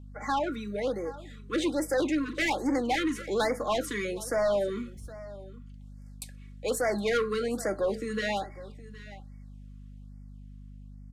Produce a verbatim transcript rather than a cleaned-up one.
however you word it. Once you get surgery with that, even that is life altering. So it's like you're willing to go through that.